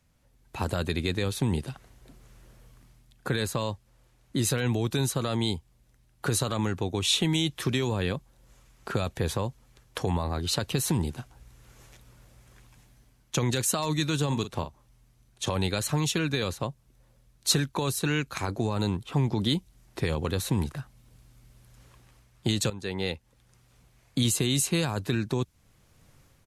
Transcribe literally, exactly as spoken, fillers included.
받아들이게 되었습니다. 그래서 이스라엘 모든 사람이 그 사람을 보고 심히 두려워하여 그 앞에서 도망하기 시작했습니다. 정작 싸우기도 전부터 전의가 상실되어서 질 것을 각오하는 형국이 되어버렸습니다. 이 전쟁에 이새의 세 아들도